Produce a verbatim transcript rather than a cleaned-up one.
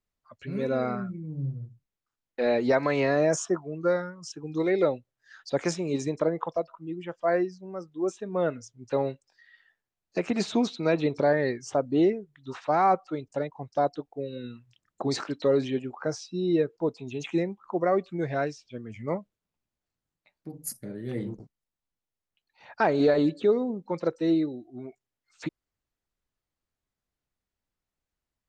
A primeira. Hum. É, e amanhã é a segunda, o segundo leilão. Só que assim, eles entraram em contato comigo já faz umas duas semanas. Então, é aquele susto, né, de entrar, saber do fato, entrar em contato com, com escritórios de advocacia. Pô, tem gente querendo cobrar oito mil reais, já imaginou? Putz, cara, e aí? Ah, e aí que eu contratei o, o